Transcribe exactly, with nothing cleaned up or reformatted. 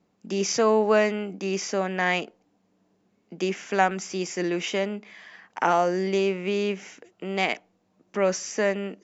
Desowen Desonide Difflam C Solution, Aleve Naproxen